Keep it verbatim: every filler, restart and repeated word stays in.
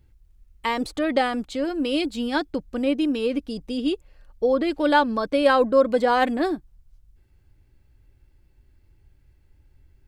Amsterdam च में जि'यां तुप्पने दी मेद कीती ही ओह्दे कोला मते आउटडोर बजार न।